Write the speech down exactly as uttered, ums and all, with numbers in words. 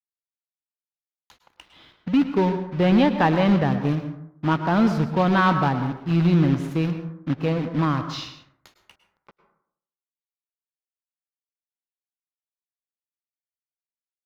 Biko denye kalenda gị maka nzukọ n'abalị iri na ise nke Maachị.